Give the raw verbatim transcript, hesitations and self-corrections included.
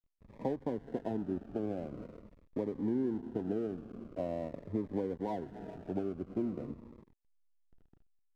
help us to understand what it means to live uh, his way of life, the way of the kingdom.